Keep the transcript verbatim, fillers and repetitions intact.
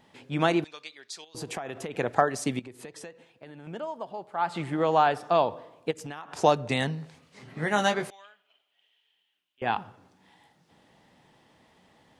You might even go get your tools to try to take it apart to see if you could fix it. And in the middle of the whole process, you realize, oh, it's not plugged in. You ever done that before? Yeah.